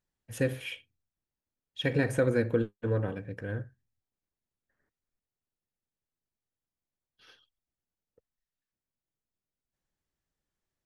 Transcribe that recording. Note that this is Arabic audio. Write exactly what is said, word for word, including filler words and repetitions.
صفر. شكلي هكسبه زي كل مرة على فكرة، ها؟